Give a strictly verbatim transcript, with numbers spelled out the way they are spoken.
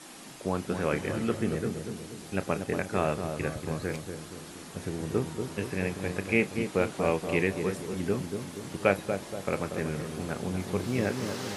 ¿Cuánto se va a ir? Eso es lo primero. La parte del acabado que quieras conocer. Lo segundo es tener en cuenta que tipo de acabado quieres o estilo tu casa para mantener una uniformidad